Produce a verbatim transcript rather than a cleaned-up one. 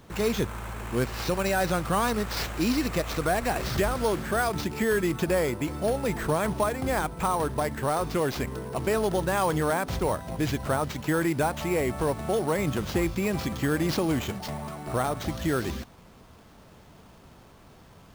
With so many eyes on crime, it's easy to catch the bad guys. Download Crowd Security today, the only crime-fighting app powered by crowdsourcing. Available now in your app store. Visit crowd security dot c a for a full range of safety and security solutions. Crowd Security.